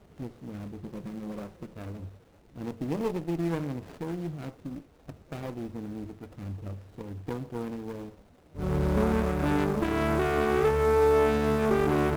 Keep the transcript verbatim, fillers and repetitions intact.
ya because I don't know what else to tell them. And at the end of the video, I'm going to show you how to apply these in a musical context, so don't go anywhere.